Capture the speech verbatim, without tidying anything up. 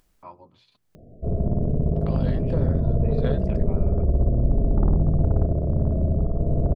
اه بس. اه يعني انت زعلت.